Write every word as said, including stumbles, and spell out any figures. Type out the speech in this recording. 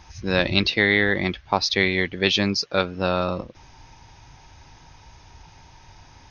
the anterior and posterior divisions of the